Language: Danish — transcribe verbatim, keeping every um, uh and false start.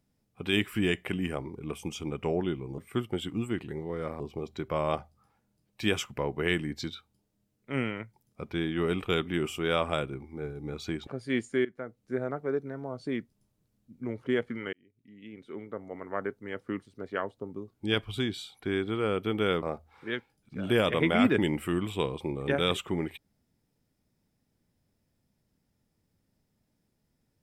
Og det er ikke, fordi jeg ikke kan lide ham, eller synes, han er dårlig, eller noget følelsesmæssig udvikling, hvor jeg har sådan, det er bare, de er sgu bare ubehagelige tit. Mm. Og det jo ældre jeg bliver, jo sværere har jeg det med, med at se sådan. Præcis, det, der, det havde nok været lidt nemmere at se nogle flere film i, i ens ungdom, hvor man var lidt mere følelsesmæssigt afstumpet. Ja, præcis. Det er det der, den der, der jeg, jeg, lært at mærke mine følelser og sådan, og ja. Deres kommunikation.